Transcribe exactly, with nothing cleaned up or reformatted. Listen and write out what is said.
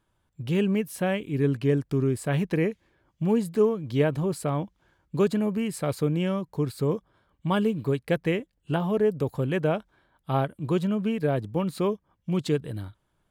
ᱜᱮᱞᱢᱤᱛᱥᱟᱭ ᱤᱨᱟᱹᱞᱜᱮᱞ ᱛᱩᱨᱩᱭ ᱥᱟᱹᱦᱤᱛ ᱨᱮ ᱢᱩᱭᱤᱡᱽ ᱫᱚ ᱜᱤᱭᱟᱹᱫᱷᱚ ᱥᱟᱣ ᱜᱚᱡᱱᱚᱵᱤ ᱥᱟᱥᱚᱱᱤᱭᱟᱹ ᱠᱷᱩᱥᱨᱚ ᱢᱟᱞᱤᱠ ᱜᱚᱡ ᱠᱟᱛᱮ ᱞᱟᱦᱳᱨᱮ ᱫᱚᱠᱷᱚᱞ ᱞᱮᱫᱟ ᱟᱨ ᱜᱚᱡᱱᱚᱵᱤ ᱨᱟᱡᱽᱵᱚᱝᱥᱚ ᱢᱩᱪᱟᱹᱫ ᱮᱱᱟ ᱾